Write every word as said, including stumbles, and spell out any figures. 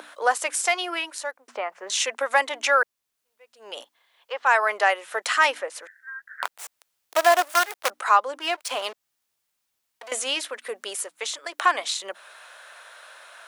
less extenuating circumstances should prevent a jury from convicting me if I were indicted for typhus or but that a verdict would probably be obtained. A disease which could be sufficiently punished in a